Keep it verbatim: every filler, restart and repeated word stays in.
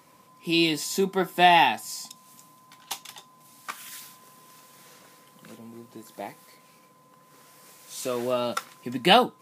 He is super fast. I'm gonna move this back. So, uh, here we go.